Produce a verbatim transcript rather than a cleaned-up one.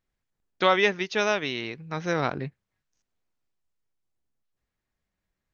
Tú habías dicho David, no se vale.